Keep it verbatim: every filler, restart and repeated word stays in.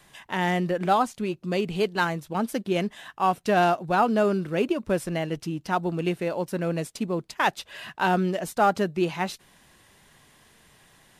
and last week made headlines once again after well-known radio personality Thabo Molefe, also known as Thibo Touch, um, started the hashtag